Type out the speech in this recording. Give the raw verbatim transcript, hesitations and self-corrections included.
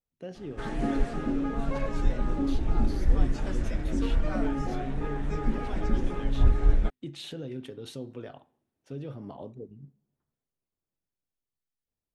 但是有时候一吃了又觉得受不了，所以就很矛盾。